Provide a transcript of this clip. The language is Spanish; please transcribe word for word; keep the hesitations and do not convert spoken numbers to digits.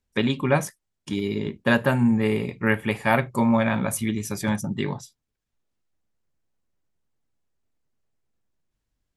películas que tratan de reflejar cómo eran las civilizaciones antiguas.